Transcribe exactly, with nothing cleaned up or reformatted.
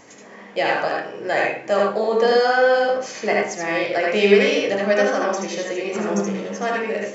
Yeah, but like the older flats, right? Like they really, the corridors are more spacious, the units are more spacious. So I think that's